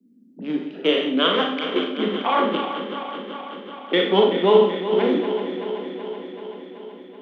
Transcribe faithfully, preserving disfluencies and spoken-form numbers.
You cannot hit your target. It won't go away.